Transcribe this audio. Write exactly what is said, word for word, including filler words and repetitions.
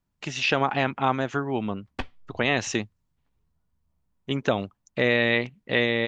que se chama I'm, I'm Every Woman. Tu conhece? Então, é, é